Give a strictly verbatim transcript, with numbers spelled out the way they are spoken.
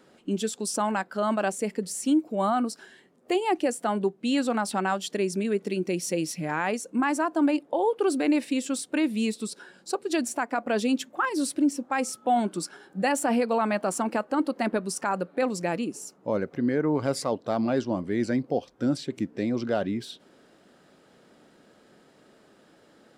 em discussão na Câmara há cerca de cinco anos. Tem a questão do piso nacional de três mil e trinta e seis reais, mas há também outros benefícios previstos. Só podia destacar para a gente quais os principais pontos dessa regulamentação que há tanto tempo é buscada pelos garis? Olha, primeiro ressaltar mais uma vez a importância que tem os garis